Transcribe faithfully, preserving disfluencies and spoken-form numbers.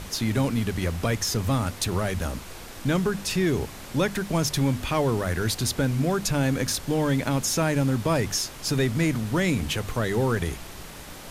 so you don't need to be a bike savant to ride them. Number two, Lectric wants to empower riders to spend more time exploring outside on their bikes, so they've made range a priority.